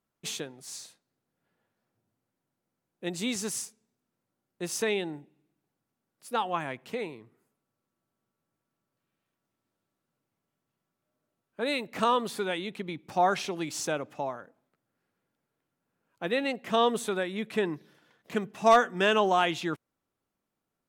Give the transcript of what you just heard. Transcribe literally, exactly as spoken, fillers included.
And Jesus is saying, it's not why I came. I didn't come so that you could be partially set apart. I didn't come so that you can compartmentalize your